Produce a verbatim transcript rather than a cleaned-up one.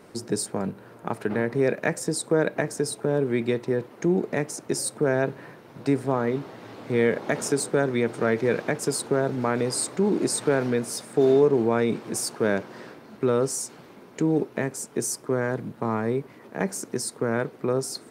this one. After that here x square x square, we get here two x square divide here x square, we have to write here x square minus two square means four y square plus two x square by x square plus